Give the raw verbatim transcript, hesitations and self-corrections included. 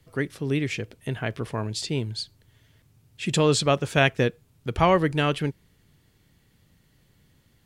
great for leadership in high-performance teams. She told us about the fact that the power of acknowledgement